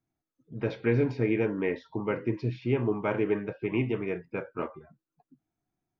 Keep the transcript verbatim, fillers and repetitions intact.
Després en seguiren més, convertint-se així en un barri ben definit i amb identitat pròpia.